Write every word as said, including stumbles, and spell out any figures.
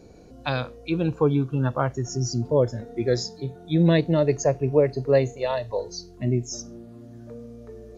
uh, even for you cleanup artists, is important, because if you might not exactly where to place the eyeballs, and it's